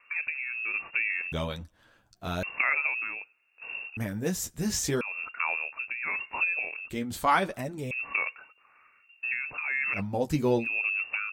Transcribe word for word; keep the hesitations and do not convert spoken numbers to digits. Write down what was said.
going. Uh, man, this this series, games five and game a multi-goal